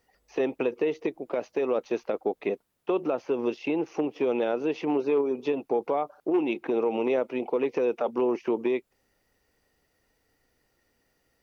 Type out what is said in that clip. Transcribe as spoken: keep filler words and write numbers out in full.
se împletește cu castelul acesta cochet. Tot la Săvârșin funcționează și Muzeul Eugen Popa, unic în România prin colecția de tablouri și obiecte